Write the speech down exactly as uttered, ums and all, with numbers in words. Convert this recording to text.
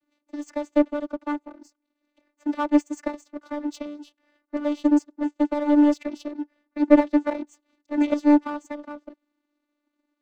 to discuss their political platforms. Some topics discussed were climate change, relations with the federal administration, reproductive rights, and the Israel-Palestine conflict.